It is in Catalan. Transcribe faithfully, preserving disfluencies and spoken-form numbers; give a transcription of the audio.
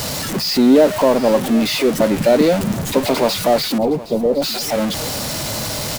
Si hi ha acord de la comissió paritària, totes les parts negociadores estaran.